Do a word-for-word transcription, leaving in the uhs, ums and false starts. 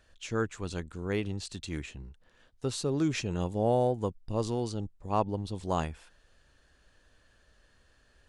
Church was a great institution, the solution of all the puzzles and problems of life.